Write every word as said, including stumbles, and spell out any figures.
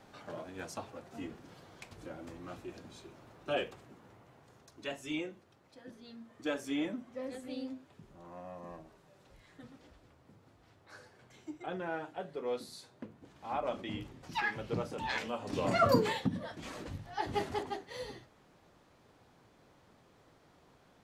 هي صحراء كتير يعني ما فيها شيء. طيب جاهزين؟ جاهزين جاهزين؟ جاهزين. آه. أنا أدرس عربي في مدرسة النهضة.